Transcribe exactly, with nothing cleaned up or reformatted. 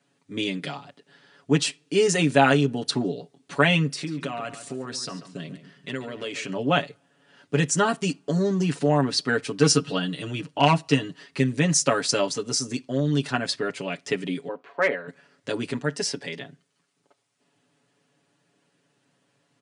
me and God, which is a valuable tool, praying to God for something in a relational way. But it's not the only form of spiritual discipline, and we've often convinced ourselves that this is the only kind of spiritual activity or prayer that we can participate in.